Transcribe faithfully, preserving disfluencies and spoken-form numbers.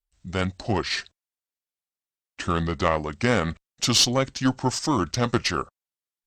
then push. Turn the dial again to select your preferred temperature.